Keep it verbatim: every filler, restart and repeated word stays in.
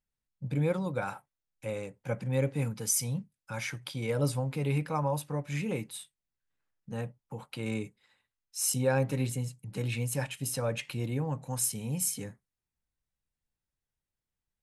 Em primeiro lugar, é, para a primeira pergunta, sim, acho que elas vão querer reclamar os próprios direitos, né? Porque se a inteligência, inteligência artificial adquirir uma consciência,